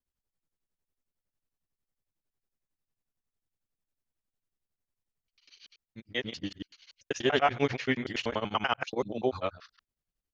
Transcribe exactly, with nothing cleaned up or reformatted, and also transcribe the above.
Entendi. Você já viu um filme que chama Masmorra?